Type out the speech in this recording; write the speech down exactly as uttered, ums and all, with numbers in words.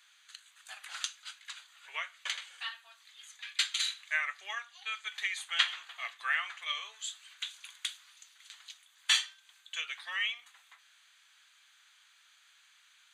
About a fourth. A what? About a fourth of a teaspoon. Add a fourth of a teaspoon of ground cloves to the cream.